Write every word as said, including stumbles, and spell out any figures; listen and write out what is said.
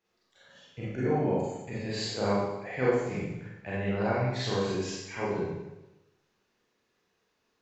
In Beowulf, it is spelled Healfdene, and in Latin sources Haldane.